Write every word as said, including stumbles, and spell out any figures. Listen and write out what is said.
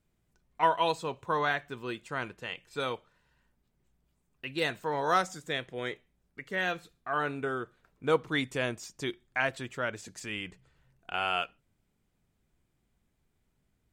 are also proactively trying to tank. So, again, from a roster standpoint, the Cavs are under no pretense to actually try to succeed. Uh,